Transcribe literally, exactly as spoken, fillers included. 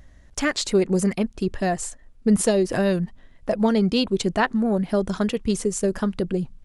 Attached to it was an empty purse, Monceux's own, that one indeed which at that morn held the hundred pieces so comfortably.